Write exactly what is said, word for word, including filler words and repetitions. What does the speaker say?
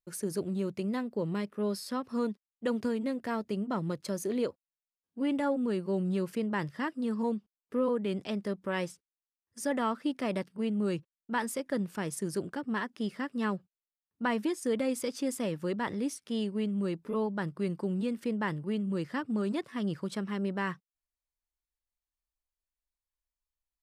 được sử dụng nhiều tính năng của Microsoft hơn, đồng thời nâng cao tính bảo mật cho dữ liệu. Windows mười gồm nhiều phiên bản khác như Home, Pro đến Enterprise. Do đó khi cài đặt Win mười, bạn sẽ cần phải sử dụng các mã key khác nhau. Bài viết dưới đây sẽ chia sẻ với bạn list key Win mười Pro bản quyền cùng nhiên phiên bản Win mười khác mới nhất hai nghìn không trăm hai mươi ba.